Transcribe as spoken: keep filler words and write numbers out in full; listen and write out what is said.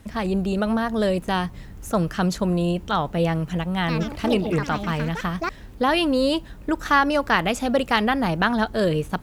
ค่ะยินดีมากๆเลยจะส่งคำชมนี้ต่อไปยังพนักงานท่านอื่นๆต่อไปนะคะแล้วอย่างนี้ลูกค้ามีโอกาสได้ใช้บริการด้านไหนบ้างแล้วเอ่ย